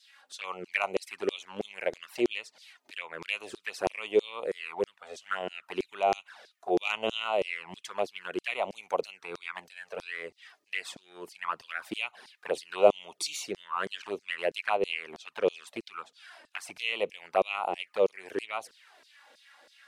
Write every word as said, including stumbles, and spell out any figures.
son grandes títulos muy muy reconocibles, pero Memorias de Subdesarrollo, eh, bueno, pues es una película cubana eh, mucho más minoritaria, muy importante obviamente dentro de, de su cinematografía, pero sin duda muchísimo años luz mediática de los otros dos títulos. Así que le preguntaba a Héctor Ruiz Rivas